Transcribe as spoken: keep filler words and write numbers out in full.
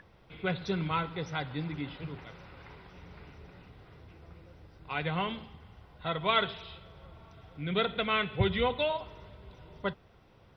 Question mark के साथ जिंदगी शुरू कर। आज हम हर वर्ष निवर्तमान फौजियों को